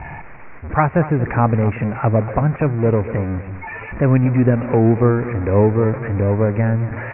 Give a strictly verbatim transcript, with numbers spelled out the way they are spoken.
Process is a combination of a bunch of little things that when you do them over and over and over again,